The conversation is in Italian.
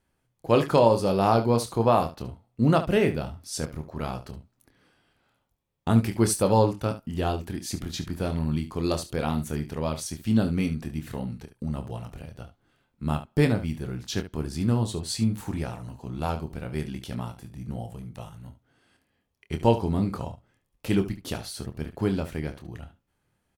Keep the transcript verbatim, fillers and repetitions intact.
Qualcosa l'ago ha scovato, una preda s'è procurato. Anche questa volta gli altri si precipitarono lì con la speranza di trovarsi finalmente di fronte una buona preda. Ma appena videro il ceppo resinoso si infuriarono col l'ago per averli chiamati di nuovo invano. E poco mancò che lo picchiassero per quella fregatura.